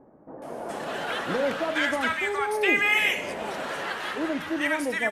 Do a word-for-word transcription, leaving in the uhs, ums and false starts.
There's W gone Stevie! Even Stevie Wonder.